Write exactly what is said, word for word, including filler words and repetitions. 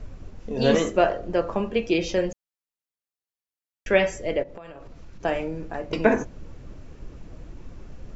Yes, it? But the complications, stress at that point of time, I think. Depends.